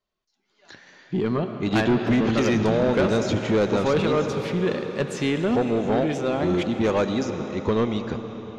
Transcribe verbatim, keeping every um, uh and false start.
Wie immer. Et des depuis président de l'Institut Adam Smith, promouvant le libéralisme économique.